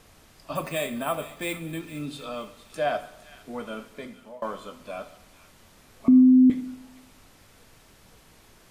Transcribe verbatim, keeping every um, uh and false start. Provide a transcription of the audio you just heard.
Okay, now the big newtons of death, or the big bars of death.